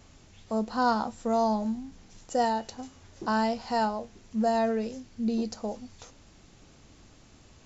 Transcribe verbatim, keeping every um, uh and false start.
apart from that I have very little